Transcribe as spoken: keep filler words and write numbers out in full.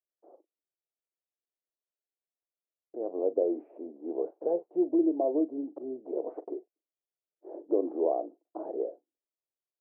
Преобладающей его страстью были молоденькие девушки. Дон Жуан, ария.